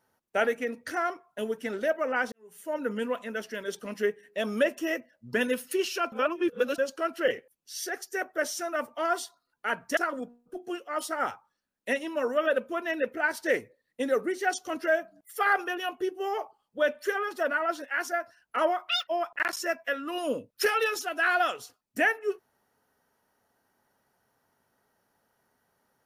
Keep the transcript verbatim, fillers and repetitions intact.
that it can come and we can liberalize and reform the mineral industry in this country and make it beneficial to this country. sixty percent of us are dead with poo outside and in Monrovia, they're putting in the plastic. In the richest country, five million people with trillions of dollars in assets, our own asset alone, trillions of dollars. Then you